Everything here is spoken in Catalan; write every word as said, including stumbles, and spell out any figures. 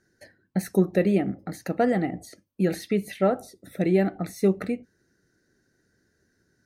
Escoltarien els capellanets i els fills-roigs farien el seu crit.